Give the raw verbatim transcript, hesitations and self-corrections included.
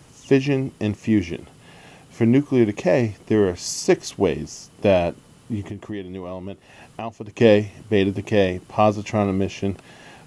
fission and fusion. For nuclear decay, there are six ways that you can create a new element: alpha decay, beta decay, positron emission,